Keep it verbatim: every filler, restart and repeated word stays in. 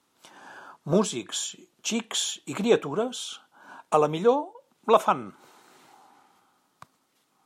Músics, xics i criatures, a la millor la fan.